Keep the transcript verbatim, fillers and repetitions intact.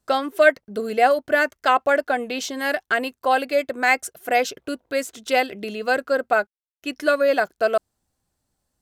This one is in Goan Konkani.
कम्फर्ट धुयल्या उपरांत कापड कंडिशनर आनी Colgate max fresh toothpaste gel deliver करपाक कितलो वेळ लागतलो ?